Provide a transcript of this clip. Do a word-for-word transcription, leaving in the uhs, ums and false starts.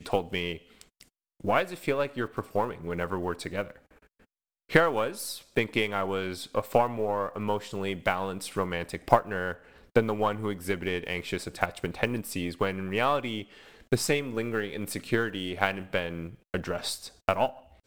told me, why does it feel like you're performing whenever we're together? Here I was, thinking I was a far more emotionally balanced romantic partner than the one who exhibited anxious attachment tendencies, when in reality, the same lingering insecurity hadn't been addressed at all.